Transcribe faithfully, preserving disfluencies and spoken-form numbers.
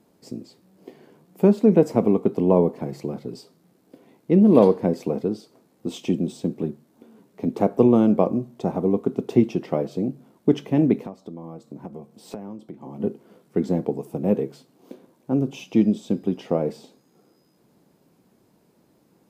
Firstly, let's have a look at the lowercase letters. In the lowercase letters, the students simply can tap the Learn button to have a look at the teacher tracing, which can be customised and have sounds behind it, for example the phonetics, and the students simply trace